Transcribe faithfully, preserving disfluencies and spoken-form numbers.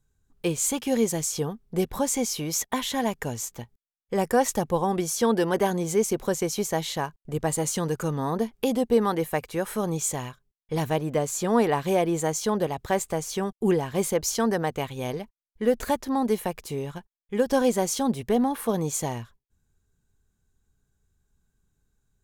et sécurisation des processus achats Lacoste. Lacoste a pour ambition de moderniser ses processus achats, des passations de commandes et de paiement des factures fournisseurs, la validation et la réalisation de la prestation ou la réception de matériel, le traitement des factures, l'autorisation du paiement fournisseur.